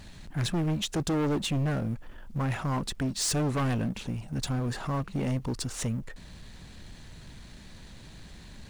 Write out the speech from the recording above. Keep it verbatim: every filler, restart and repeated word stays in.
As we reached the door that you know, my heart beat so violently that I was hardly able to think.